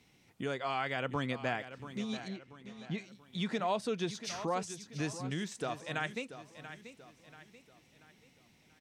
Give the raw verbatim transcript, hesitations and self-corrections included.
You're like, oh, I got to bring it back. You, you can also just trust this new stuff. And I think,